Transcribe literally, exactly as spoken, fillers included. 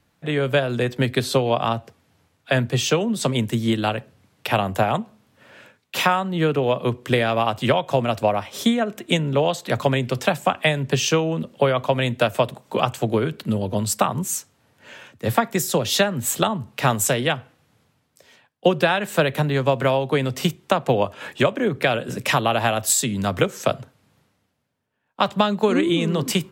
Det är ju väldigt mycket så att en person som inte gillar karantän kan ju då uppleva att jag kommer att vara helt inlåst. Jag kommer inte att träffa en person och jag kommer inte att få, att få gå ut någonstans. Det är faktiskt så känslan kan säga. Och därför kan det ju vara bra att gå in och titta på. Jag brukar kalla det här att syna bluffen. Att man går in och tittar